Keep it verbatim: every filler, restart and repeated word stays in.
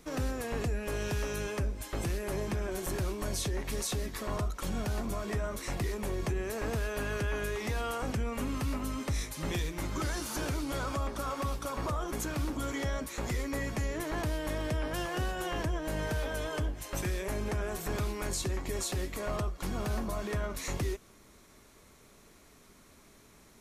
Deniz yılmaz çeke çeke aklım alyam yine de yarım. Men gözüme baka baka baktım göryen yine de. Deniz yılmaz çeke çeke aklım alyam.